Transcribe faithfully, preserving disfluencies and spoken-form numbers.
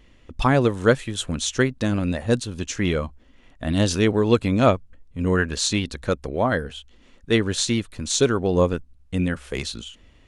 The pile of refuse went straight down on the heads of the trio, and as they were looking up, in order to see to cut the wires, they received considerable of it in their faces.